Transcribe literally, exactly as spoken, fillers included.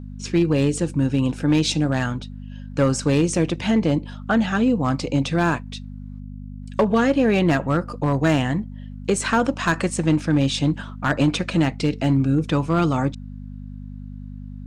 three ways of moving information around. Those ways are dependent on how you want to interact. A wide area network, or W A N, is how the packets of information are interconnected and moved over a large